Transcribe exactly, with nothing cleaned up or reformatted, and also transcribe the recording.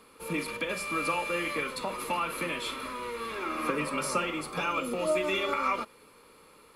His best result there, he got a top five finish for his Mercedes-powered Force India.